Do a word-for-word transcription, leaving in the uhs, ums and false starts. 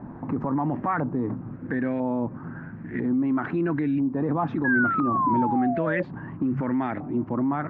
que formamos parte, pero eh, me imagino que el interés básico, me imagino, me lo comentó, es informar, informar